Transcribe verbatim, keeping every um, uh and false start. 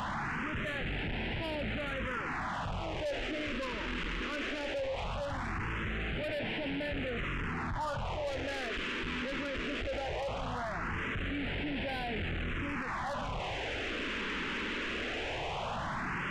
Look at Paul Driver, over cable, on top of the thing. What a tremendous hardcore match. They went just about everywhere. These two guys gave it everything.